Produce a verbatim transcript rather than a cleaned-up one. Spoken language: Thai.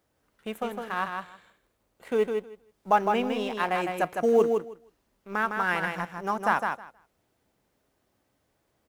พี่เฟิร์นคะคือบอลไม่มีอะไรจะพูดมากมายนะคะนอกจาก